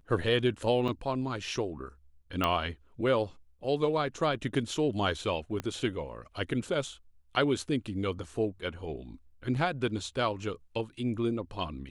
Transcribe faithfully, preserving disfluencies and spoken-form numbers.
Her head had fallen upon my shoulder, and I, well, although I tried to console myself with a cigar, I confess I was thinking of the folk at home, and had the nostalgia of England upon me.